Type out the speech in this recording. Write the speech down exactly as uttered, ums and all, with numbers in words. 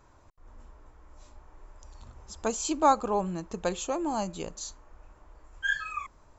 спасибо огромное ты большой молодец